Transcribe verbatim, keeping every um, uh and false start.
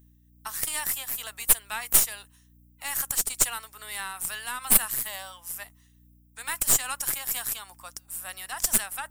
הכי הכי הכי לביטס אנד בייטס של איך התשתית שלנו בנויה, ולמה זה אחר, ובאמת השאלות הכי הכי הכי עמוקות. ואני יודעת שזה עבד